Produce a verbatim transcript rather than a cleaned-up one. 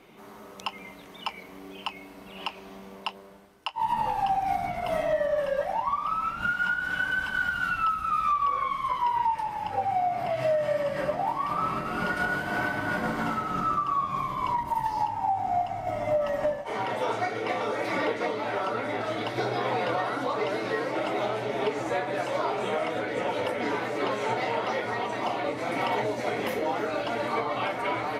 Water.